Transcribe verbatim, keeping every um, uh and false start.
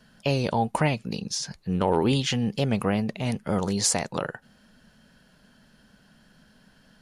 A. O. Kragnes, a Norwegian immigrant and early settler.